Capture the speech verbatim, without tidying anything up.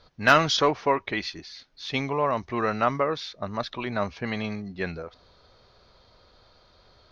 Nouns show four cases: singular and plural numbers, and masculine and feminine genders.